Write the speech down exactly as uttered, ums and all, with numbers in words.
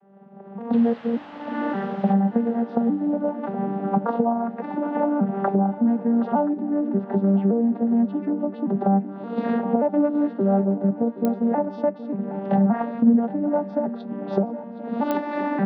Nothing like sex, so